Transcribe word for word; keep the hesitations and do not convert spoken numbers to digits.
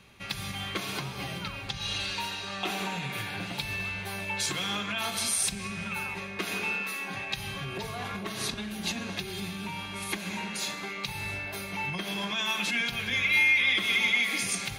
Turn out to see what was meant to be. Fate, moment release.